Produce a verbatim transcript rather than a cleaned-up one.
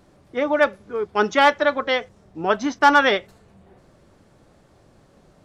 ये गोटे पंचायत रे गोटे मझी स्थान रे